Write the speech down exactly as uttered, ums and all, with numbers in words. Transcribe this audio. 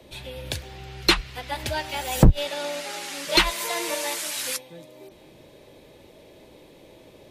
Matando a caballero, gastando la noche.